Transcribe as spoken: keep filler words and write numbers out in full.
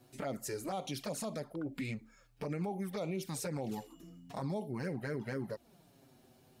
pravce. Znači šta sad da kupim? Pa ne mogu izgledati ništa, sve mogu. A mogu, evo ga, evo ga, evo ga.